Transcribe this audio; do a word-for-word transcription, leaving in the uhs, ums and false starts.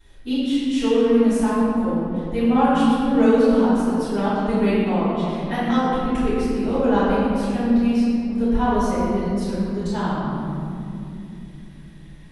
Each shouldering a sack of corn, they marched to the rows of huts that surrounded the great lodge, and out betwixt the overlapping extremities of the palisade that encircled the town.